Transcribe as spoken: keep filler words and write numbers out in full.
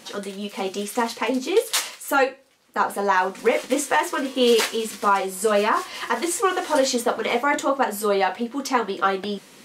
on the U K D-Stash pages. So that was a loud rip. This first one here is by Zoya, and this is one of the polishes that whenever I talk about Zoya, people tell me I need